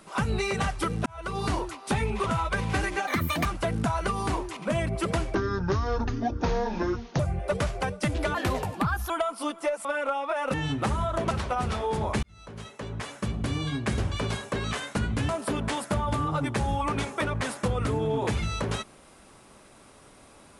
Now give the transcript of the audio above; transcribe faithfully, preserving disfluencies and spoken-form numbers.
అన్ని నా చుట్టాలు చెంగురా వెత్తరగా చెట్టాలు నేర్చుకుంటే నేర్పుతాలే కొత్త కొత్త చిట్కాలు మాసుడం సూచేశ్వర వేర్ నారు బస్తాలు చూస్తావా అది పూలు నింపిన పిస్తోలు